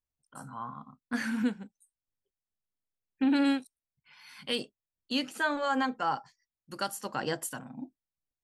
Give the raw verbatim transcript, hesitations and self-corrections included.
かな。え、ゆうきさんはなんか部活とかやってたの？